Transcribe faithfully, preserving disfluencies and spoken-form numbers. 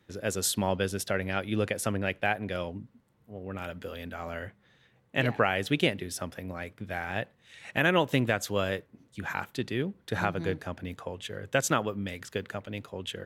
As, as a small business starting out, you look at something like that and go, well, we're not a billion dollar enterprise. Yeah. We can't do something like that. And I don't think that's what you have to do to have mm-hmm. a good company culture. That's not what makes good company culture.